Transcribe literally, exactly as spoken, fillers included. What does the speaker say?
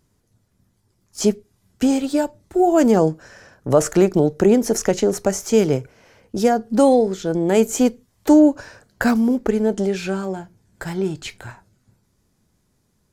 «Теперь я понял!» – воскликнул принц и вскочил с постели. «Я должен найти ту, кому принадлежало колечко».